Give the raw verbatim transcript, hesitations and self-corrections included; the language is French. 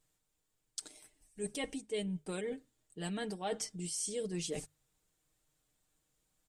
Le capitaine Paul, la main droite du sire de Giac.